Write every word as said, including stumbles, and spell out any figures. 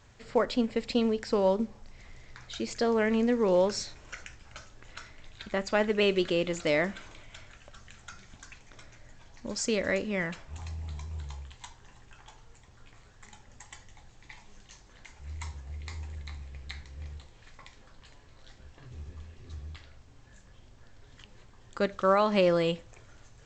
fourteen, fifteen weeks old. She's still learning the rules. That's why the baby gate is there. We'll see it right here. Good girl, Haley.